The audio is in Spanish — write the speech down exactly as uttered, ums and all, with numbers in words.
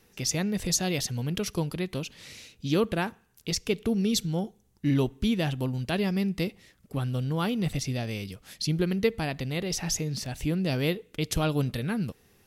que sean necesarias en momentos concretos, y otra es que tú mismo lo pidas voluntariamente cuando no hay necesidad de ello, simplemente para tener esa sensación de haber hecho algo entrenando.